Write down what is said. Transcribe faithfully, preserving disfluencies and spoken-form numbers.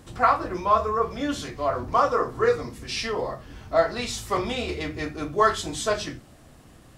probably the mother of music, or the mother of rhythm for sure. Or at least for me, it, it, it works in such a